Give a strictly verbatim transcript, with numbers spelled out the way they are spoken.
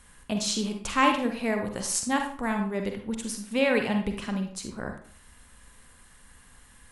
and she had tied her hair with a snuff brown ribbon which was very unbecoming to her.